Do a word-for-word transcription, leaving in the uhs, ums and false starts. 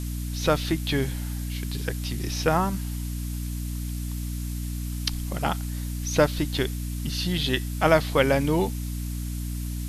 ça fait que je vais désactiver ça. Voilà, ça fait que ici j'ai à la fois l'anneau